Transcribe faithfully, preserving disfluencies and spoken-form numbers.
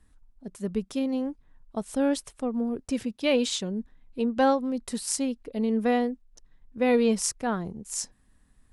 At the beginning, a thirst for mortification impelled me to seek and invent various kinds.